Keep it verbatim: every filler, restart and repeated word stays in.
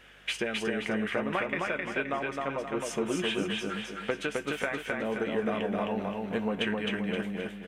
understand where you're coming from. And like I said, we didn't always come up with solutions, but just the fact to know that you're not alone in what you're dealing with.